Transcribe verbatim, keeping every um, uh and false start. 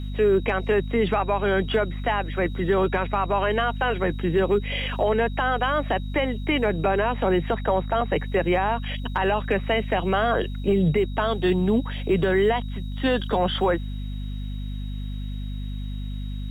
Quand tu sais, je vais avoir un job stable, je vais être plus heureux. Quand je vais avoir un enfant, je vais être plus heureux. On a tendance à pelleter notre bonheur sur les circonstances extérieures, alors que sincèrement, il dépend de nous et de l'attitude qu'on choisit.